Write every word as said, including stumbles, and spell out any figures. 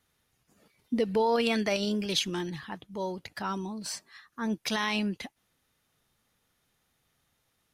The boy and the Englishman had bought camels and climbed